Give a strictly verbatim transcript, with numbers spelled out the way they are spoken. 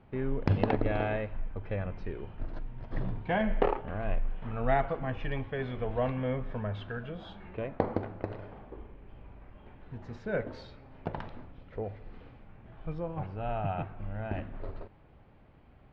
Two, and the other guy, okay on a two. Okay. All right. I'm going to wrap up my shooting phase with a run move for my Scourges. Okay. It's a six. Cool. Huzzah. Huzzah. All right.